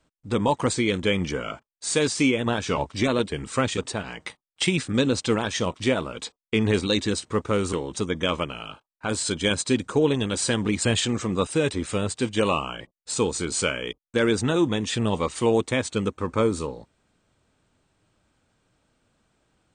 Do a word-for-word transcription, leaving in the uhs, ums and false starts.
Democracy in danger, says C M Ashok Gehlot in fresh attack. Chief Minister Ashok Gehlot, in his latest proposal to the governor, has suggested calling an assembly session from the thirty-first of July. Sources say there is no mention of a floor test in the proposal.